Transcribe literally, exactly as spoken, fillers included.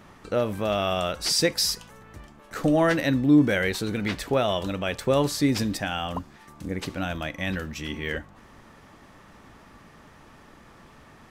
of uh, six corn and blueberries, so it's going to be twelve. I'm going to buy twelve seeds in town. I'm going to keep an eye on my energy here.